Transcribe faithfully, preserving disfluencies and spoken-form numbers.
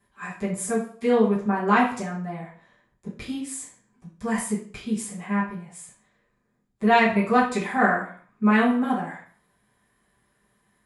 I've been so filled with my life down there, the peace, the blessed peace and happiness, that I have neglected her, my own mother.